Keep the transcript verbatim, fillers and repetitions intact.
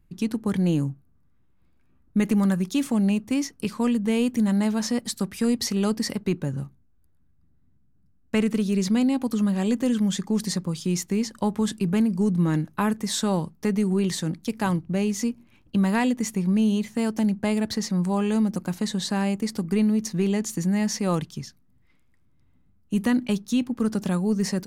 του πορνείου. Με τη μοναδική φωνή της, η Holiday την ανέβασε στο πιο υψηλό της επίπεδο. Περιτριγυρισμένη από τους μεγαλύτερους μουσικούς της εποχής της, όπως η Benny Goodman, Artie Shaw, Teddy Wilson και Count Basie, η μεγάλη της στιγμή ήρθε όταν υπέγραψε συμβόλαιο με το Cafe Society στο Greenwich Village της Νέας Υόρκης. Ήταν εκεί που πρωτοτραγούδισε